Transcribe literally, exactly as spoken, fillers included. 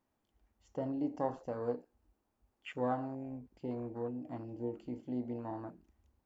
Stanley Toft Stewart Chuan Keng Boon and Zulkifli Bin Mohamed